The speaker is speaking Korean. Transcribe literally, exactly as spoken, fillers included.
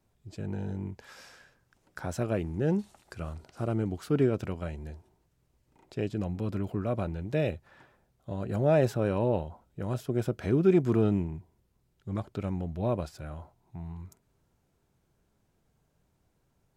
이제는 가사가 있는 그런 사람의 목소리가 들어가 있는 재즈 넘버들을 골라봤는데 어, 영화에서요. 영화 속에서 배우들이 부른 음악들을 한번 모아봤어요. 음,